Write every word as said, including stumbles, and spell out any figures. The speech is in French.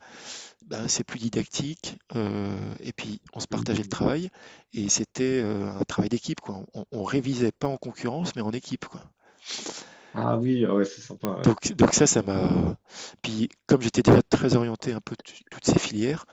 ben, c'est plus didactique, euh, et puis on se partageait le travail, et c'était euh, un travail d'équipe, quoi. On, on révisait pas en concurrence, mais en équipe, quoi. Ah oui, ah ouais, c'est sympa. Ouais. Donc, donc ça, ça m'a. Puis comme j'étais déjà très orienté un peu t- toutes ces filières,